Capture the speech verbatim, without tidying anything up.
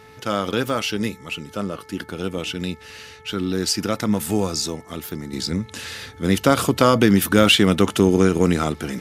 את הרבע השני, מה שניתן להכתיר כרבע השני של סדרת המבוא הזו על פמיניזם, ונפתח אותה במפגש עם הדוקטור רוני הלפרין.